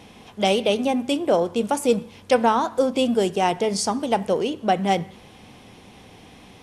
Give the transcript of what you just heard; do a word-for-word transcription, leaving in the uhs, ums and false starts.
Để đẩy nhanh tiến độ tiêm vaccine, trong đó ưu tiên người già trên sáu mươi lăm tuổi, bệnh nền.